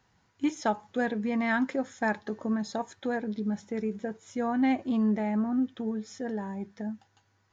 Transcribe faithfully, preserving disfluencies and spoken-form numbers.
Il software viene anche offerto come software di masterizzazione in Daemon Tools Lite.